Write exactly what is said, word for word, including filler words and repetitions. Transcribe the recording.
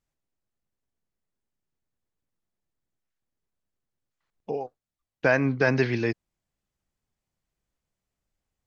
O ben ben de villayı